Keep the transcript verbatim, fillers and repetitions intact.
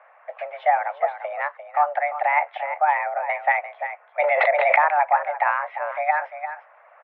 e quindi c'è una bustina contro i tre cinque euro dei vecchi, quindi triplicar la quantità significa